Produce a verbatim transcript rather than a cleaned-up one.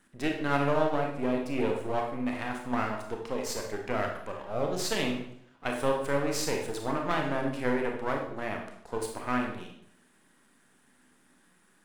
Did not at all like the idea of walking the half mile to the place after dark, but all the same, I felt fairly safe as one of my men carried a bright lamp close behind me.